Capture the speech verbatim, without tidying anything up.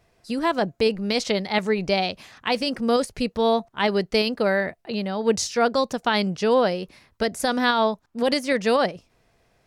You have a big mission every day. I think most people, I would think, or, you know, would struggle to find joy, but somehow, what is your joy?